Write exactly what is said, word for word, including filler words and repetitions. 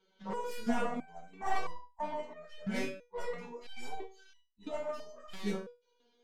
relacionado con animals, com la coneixement, la innovació i la recuperació.